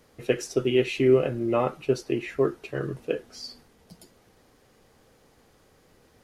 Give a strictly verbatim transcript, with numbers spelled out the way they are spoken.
fix to the issue and not just a short-term fix.